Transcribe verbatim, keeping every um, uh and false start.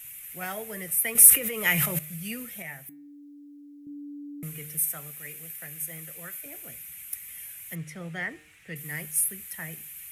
Well, when it's Thanksgiving, I hope you have and get to celebrate with friends and or family. Until then, good night, sleep tight.